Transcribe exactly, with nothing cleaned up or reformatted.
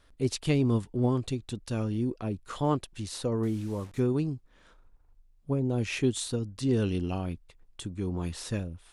It came of wanting to tell you I can't be sorry you are going, when I should so dearly like to go myself.